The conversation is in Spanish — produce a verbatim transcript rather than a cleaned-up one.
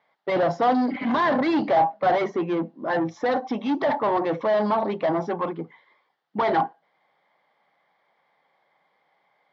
pero son más ricas, parece que al ser chiquitas como que fueran más ricas, no sé por qué. Bueno,